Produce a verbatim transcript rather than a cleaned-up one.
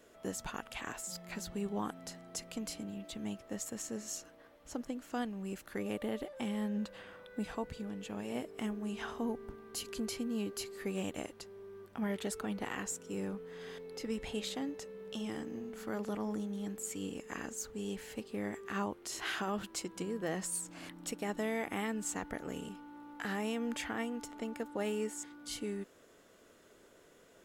this podcast because we want to continue to make this. This is something fun we've created, and we hope you enjoy it, and we hope to continue to create it. We're just going to ask you to be patient and for a little leniency as we figure out how to do this together and separately. I am trying to think of ways to